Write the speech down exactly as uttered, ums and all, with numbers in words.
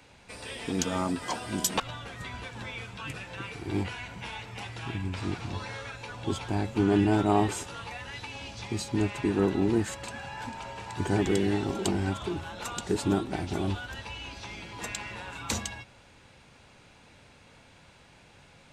Trên đàm. Just backing the nut off just enough to be able to lift the carburetor out when I have to put this nut back on.